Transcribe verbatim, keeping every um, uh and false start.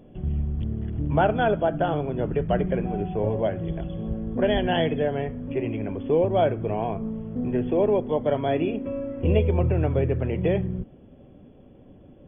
மறுநாள் பார்த்தா அவன் கொஞ்சம் அப்படியே படுக்கிறது கொஞ்சம் சோர்வா எழுதிட்டான். உடனே என்ன ஆயிடுச்சு, அவன் சரி இன்னைக்கு நம்ம சோர்வா இருக்கிறோம், இந்த சோர்வை போக்குற மாதிரி இன்னைக்கு மட்டும் நம்ம இது பண்ணிட்டு